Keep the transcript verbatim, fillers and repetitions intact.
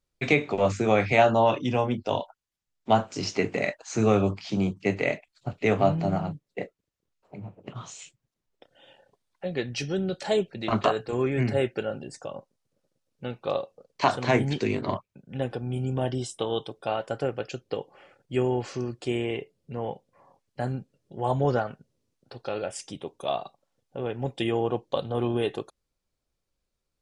結構すごい部屋の色味とマッチしてて、すごい僕気に入ってて、買ってようかったなっん。て思ってます。なんか自分のタイプで言ったらなんか、どういううん、タイプなんですか？なんか、タ、タイプそのミニ、というのは、なんかミニマリストとか、例えばちょっと洋風系の、なん、和モダンとかが好きとか、やっぱりもっとヨーロッパ、ノルウェーとか